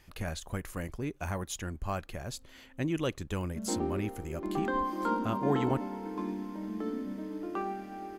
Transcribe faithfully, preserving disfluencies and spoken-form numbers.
Cast, quite frankly, a Howard Stern podcast, and you'd like to donate some money for the upkeep, uh, or you want